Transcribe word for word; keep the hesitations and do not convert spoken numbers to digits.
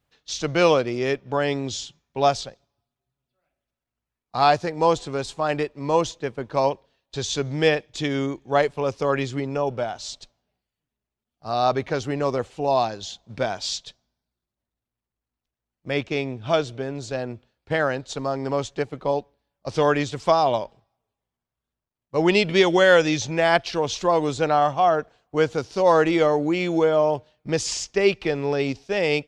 stability. It brings blessing. I think most of us find it most difficult to submit to rightful authorities we know best, uh, because we know their flaws best, making husbands and parents among the most difficult authorities to follow. But we need to be aware of these natural struggles in our heart with authority, or we will mistakenly think